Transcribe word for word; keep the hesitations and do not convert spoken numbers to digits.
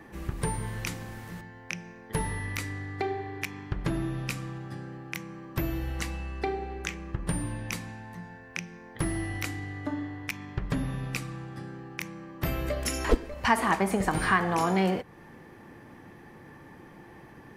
ภาษาเป็นสิ่งสำคัญเนาะใน